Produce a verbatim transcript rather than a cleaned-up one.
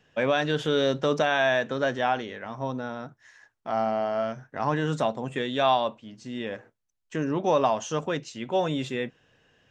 我一般就是都在都在家里，然后呢，呃，然后就是找同学要笔记，就如果老师会提供一些。